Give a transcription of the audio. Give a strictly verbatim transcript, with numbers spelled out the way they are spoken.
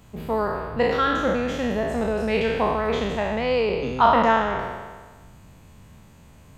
for the contributions that some of those major corporations have made up and down